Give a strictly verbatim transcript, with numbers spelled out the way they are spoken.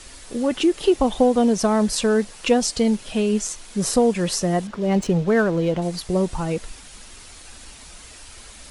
"Would you keep a hold on his arm, sir, just in case?" the soldier said, glancing warily at Ulf's blowpipe.